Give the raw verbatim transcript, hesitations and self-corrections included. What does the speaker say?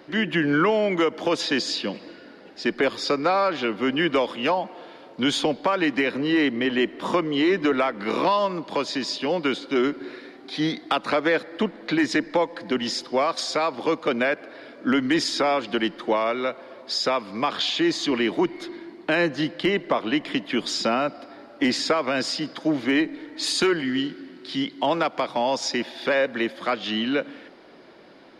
début d'une longue procession. Ces personnages venus d'Orient ne sont pas les derniers, mais les premiers de la grande procession de ceux qui, à travers toutes les époques de l'histoire, savent reconnaître le message de l'étoile, savent marcher sur les routes indiquées par l'Écriture sainte et savent ainsi trouver celui qui, en apparence, est faible et fragile,